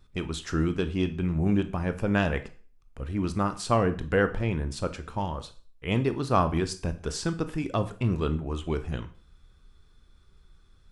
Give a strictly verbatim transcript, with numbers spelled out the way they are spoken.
It was true that he had been wounded by a fanatic, but he was not sorry to bear pain in such a cause, and it was obvious that the sympathy of England was with him.